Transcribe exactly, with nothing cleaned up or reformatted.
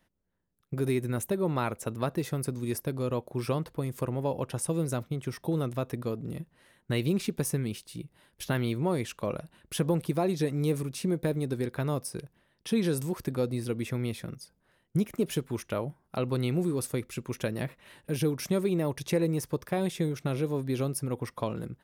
Gdy jedenastego marca dwa tysiące dwudziestego roku rząd poinformował o czasowym zamknięciu szkół na dwa tygodnie, najwięksi pesymiści, przynajmniej w mojej szkole, przebąkiwali, że nie wrócimy pewnie do Wielkanocy, czyli że z dwóch tygodni zrobi się miesiąc. Nikt nie przypuszczał, albo nie mówił o swoich przypuszczeniach, że uczniowie i nauczyciele nie spotkają się już na żywo w bieżącym roku szkolnym,